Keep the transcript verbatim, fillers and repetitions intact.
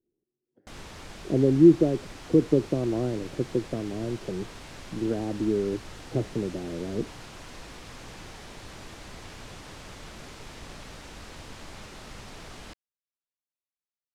And then use like QuickBooks Online, and QuickBooks Online can grab your customer data, right?